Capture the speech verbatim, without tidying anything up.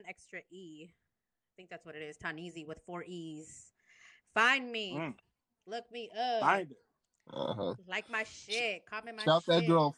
extra E. I think that's what it is. Ta-Nehisi with four E's. Find me. Mm. Look me up. Find it. Uh-huh. Like my shit. Comment my Shout shit. Shout that girl